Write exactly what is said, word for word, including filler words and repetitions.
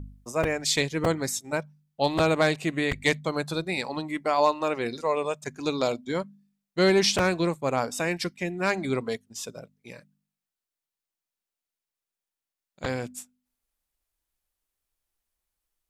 Yani şehri bölmesinler. Onlara belki bir getto metodu değil ya, onun gibi alanlar verilir. Orada da takılırlar diyor. Böyle üç tane grup var abi. Sen en çok kendini hangi gruba yakın hissederdin yani? Evet.